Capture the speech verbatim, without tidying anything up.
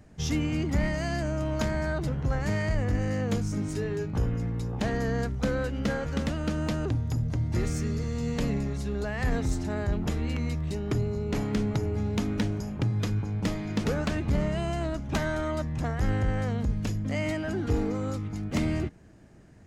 She held out her glass and said, have another. This is the last time we can meet. Well, they had a pile of pine and a look in